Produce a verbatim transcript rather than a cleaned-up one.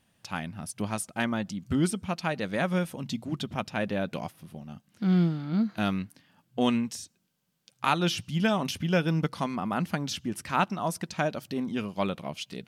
Parteien hast. Du hast einmal die böse Partei der Werwölfe und die gute Partei der Dorfbewohner. Mhm. Ähm, und alle Spieler und Spielerinnen bekommen am Anfang des Spiels Karten ausgeteilt, auf denen ihre Rolle draufsteht.